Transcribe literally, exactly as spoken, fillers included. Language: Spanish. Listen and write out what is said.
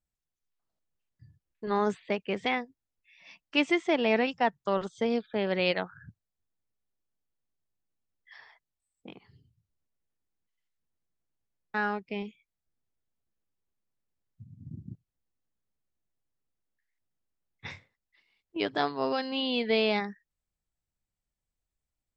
No sé qué sea. ¿Qué se celebra el catorce de febrero? Sí. Ah, ok. Yo tampoco ni idea.